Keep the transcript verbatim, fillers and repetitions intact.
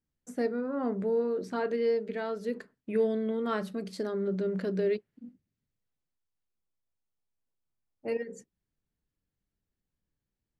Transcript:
Sebep ama bu sadece birazcık yoğunluğunu açmak için anladığım kadarıyla. Evet.